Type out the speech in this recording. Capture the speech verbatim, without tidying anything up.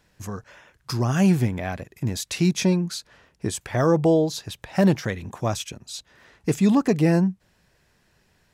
driving at it in his teachings, his parables, his penetrating questions. If you look again,